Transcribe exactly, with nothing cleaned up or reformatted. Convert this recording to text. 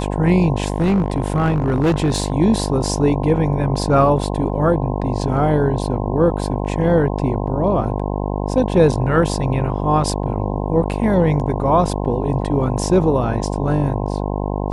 strange thing to find religious uselessly giving themselves to ardent desires of works of charity abroad, such as nursing in a hospital or carrying the gospel into uncivilized lands.